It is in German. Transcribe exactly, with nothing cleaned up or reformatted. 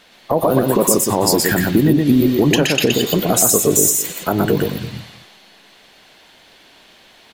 Auch eine kurze Pause kann Binnen-I, Unterstrich und Asterisk anbringen.